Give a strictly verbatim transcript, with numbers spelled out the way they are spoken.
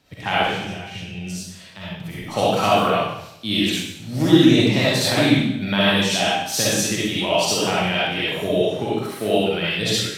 the cabbage injections, and the whole cover-up is really intense. How do you manage that sensitivity while still having that be a core hook for the main mystery?